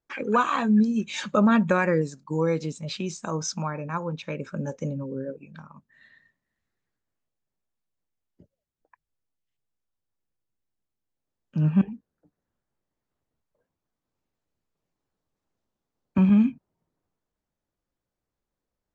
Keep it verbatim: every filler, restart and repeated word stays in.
Why me? But my daughter is gorgeous and she's so smart, and I wouldn't trade it for nothing in the world, you know. Hmm. Hmm.